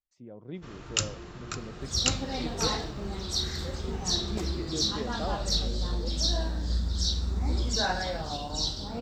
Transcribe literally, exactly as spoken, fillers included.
Sí, horrible, o sea, como que no te explico. Sí, es que yo estoy acá.